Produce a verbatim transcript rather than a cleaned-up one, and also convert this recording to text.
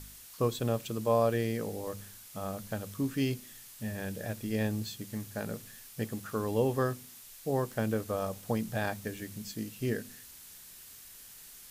close enough to the body or uh, kind of poofy, and at the ends you can kind of make them curl over or kind of uh, point back, as you can see here.